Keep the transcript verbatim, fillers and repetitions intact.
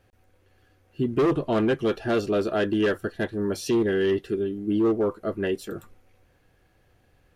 He built on Nikola Tesla's idea for connecting machinery to the real work of nature.